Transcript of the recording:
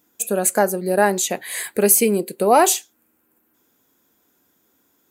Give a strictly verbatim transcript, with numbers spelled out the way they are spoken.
что рассказывали раньше про синий татуаж.